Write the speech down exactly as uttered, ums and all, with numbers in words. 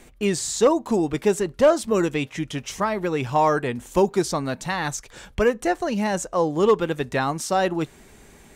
is so cool because it does motivate you to try really hard and focus on the task, but it definitely has a little bit of a downside, which